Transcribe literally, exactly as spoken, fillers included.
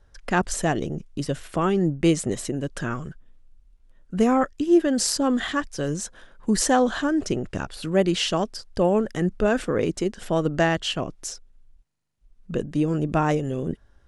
Cab selling is a fine business in the town. There are even some hatters who sell hunting caps ready shot, torn and perforated for the bad shots. But the only buyer known